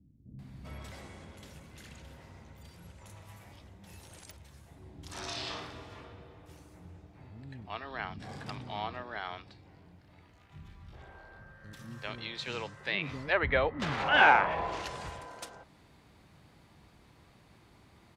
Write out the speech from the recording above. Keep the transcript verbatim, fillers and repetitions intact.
Come on around. Come on around. Don't use your little thing. There we go. Ah!